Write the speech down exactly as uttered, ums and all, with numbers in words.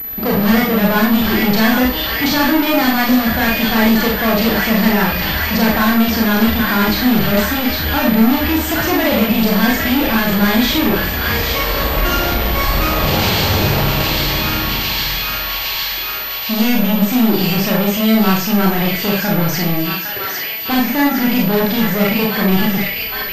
को भारत रवाना किए जाकर पेशावर में नामानी अफराद की गाड़ी से फौजी अफसर हलाक। जापान में सुनामी की पांचवीं बरसी और दुनिया के सबसे बड़े हवाई जहाज की आजमाइश शुरू। ये बीबीसी न्यूज सर्विस में मासूमा मलिक से खबरें सुनिए। पाकिस्तान क्रिकेट बोर्ड की एग्जीक्यूटिव कमेटी